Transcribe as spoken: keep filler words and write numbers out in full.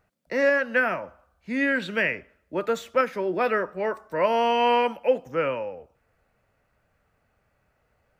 And now, here's May with a special weather report from Oakville.